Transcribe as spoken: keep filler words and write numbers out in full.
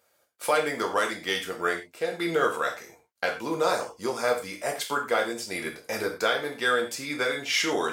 Finding the right engagement ring can be nerve-wracking. At Blue Nile, you'll have the expert guidance needed and a diamond guarantee that ensures